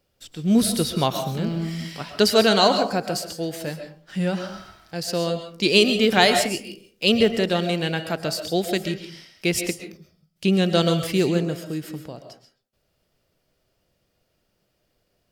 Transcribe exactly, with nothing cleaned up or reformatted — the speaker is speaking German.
Du musst das machen. Ne? Das war dann auch eine Katastrophe. Ja. Also die, die Reise endete dann in einer Katastrophe. Die Gäste gingen dann um vier Uhr in der Früh von Bord.